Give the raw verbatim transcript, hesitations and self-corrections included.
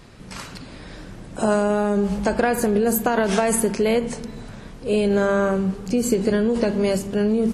Uh, takrat sem bila stara dvajset let in uh, tisti trenutek mi je spremenil